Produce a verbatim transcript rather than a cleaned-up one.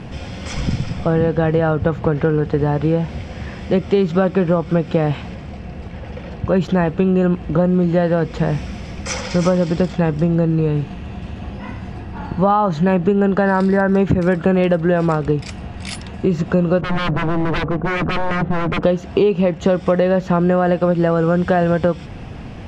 और ये गाड़ी आउट ऑफ कंट्रोल होते जा रही है। देखते हैं इस बार के ड्रॉप में क्या है। कोई स्नाइपिंग गन मिल जाए तो अच्छा है। मेरे पास अभी तक स्नाइपिंग गन नहीं आई। वाह, स्नाइपिंग गन का नाम लिया और मेरी favourite gun A W M आ गई। इस गन का तो एक हेडशॉट पड़ेगा, सामने वाले के पास लेवल वन का हेलमेट